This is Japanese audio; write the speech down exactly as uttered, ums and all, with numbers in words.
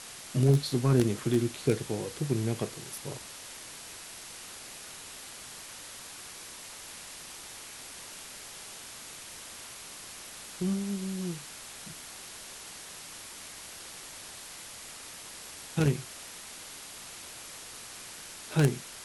もう一度バレエに触れる機会とかは特になかったんですか？うーん。はい。はい。